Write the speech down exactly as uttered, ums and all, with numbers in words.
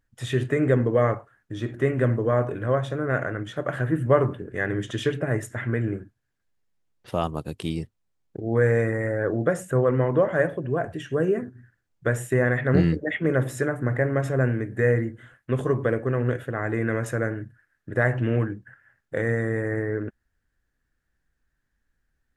تيشرتين جنب بعض، جيبتين جنب بعض، اللي هو عشان انا انا مش هبقى خفيف برضه يعني، مش تيشرت هيستحملني. فاهمك اكيد. و... وبس هو الموضوع هياخد وقت شوية. بس يعني احنا ممكن امم. نحمي نفسنا في مكان مثلا متداري، نخرج بلكونة ونقفل علينا مثلا، بتاعة مول. آه،